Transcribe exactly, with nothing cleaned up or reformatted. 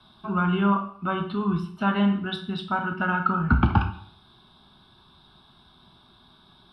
balio baitu bizitzaren beste esparruetarako ere.